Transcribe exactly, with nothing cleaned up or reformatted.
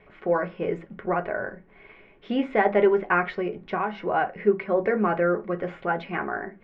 for his brother. He said that it was actually Joshua who killed their mother with a sledgehammer.